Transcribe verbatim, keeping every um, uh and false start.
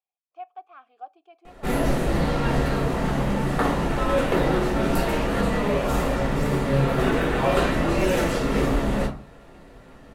طبق تحقیقاتی که توی